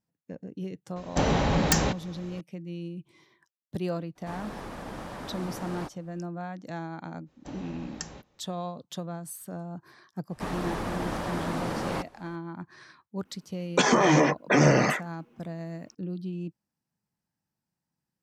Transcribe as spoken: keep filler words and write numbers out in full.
je to možno, že niekedy prioritách, čomu sa máte venovať a, a čo, čo vás ako keby naplní v tom živote. A určite je to práca pre ľudí,